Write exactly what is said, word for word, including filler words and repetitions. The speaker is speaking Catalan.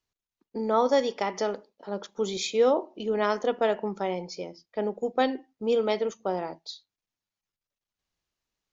Nou dedicats a l'exposició i un altre per a conferències, que n'ocupen mil metres quadrats.